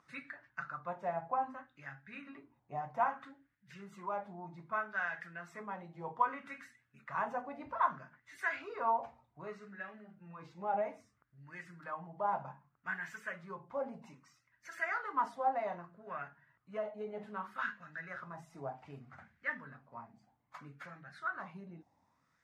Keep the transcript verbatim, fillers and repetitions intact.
fika akapata ya kwanza, ya pili, ya tatu. Jinsi watu hujipanga, tunasema ni geopolitics, ikaanza kujipanga. Sasa hiyo huwezi mlaumu Mheshimiwa Rais, huwezi mlaumu baba, maana sasa geopolitics. Sasa yale masuala yanakuwa ya, yenye tunafaa kuangalia kama sisi wa Kenya. Jambo la kwanza ni kwamba swala hili